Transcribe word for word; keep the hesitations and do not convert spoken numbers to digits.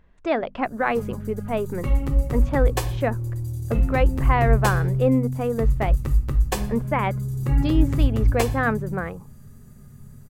Still it kept rising through the pavement, until it shook a great pair of arms in the tailor's face, and said, "Do you see these great arms of mine?